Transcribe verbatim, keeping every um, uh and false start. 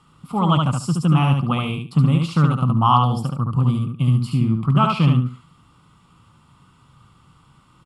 for like a systematic way to make sure that the models that we're putting into production